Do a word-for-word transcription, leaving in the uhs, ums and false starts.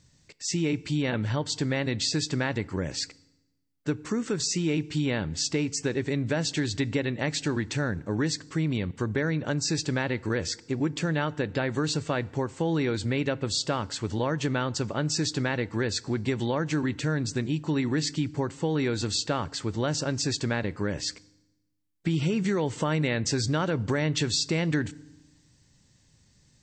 C A P M helps to manage systematic risk. The proof of C A P M states that if investors did get an extra return, a risk premium, for bearing unsystematic risk, it would turn out that diversified portfolios made up of stocks with large amounts of unsystematic risk would give larger returns than equally risky portfolios of stocks with less unsystematic risk. Behavioral finance is not a branch of standard